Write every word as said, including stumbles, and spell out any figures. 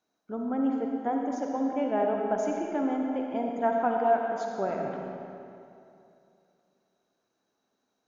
Los manifestantes se congregaron pacíficamente en Trafalgar Square.